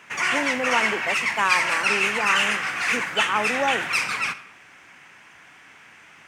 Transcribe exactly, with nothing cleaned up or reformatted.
พรุ่งนี้เป็นวันหยุดราชการนะรู้ยังหยุดยาวด้วย